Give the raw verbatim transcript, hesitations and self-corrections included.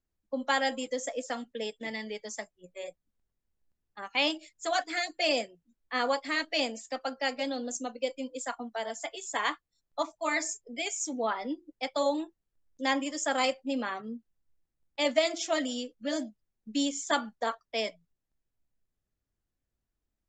kumpara dito sa isang plate na nandito sa gilid. Okay? So what happened? Uh, what happens kapag ka ganun, mas mabigat yung isa kumpara sa isa? Of course, this one, itong nandito sa right ni ma'am, eventually will be subducted.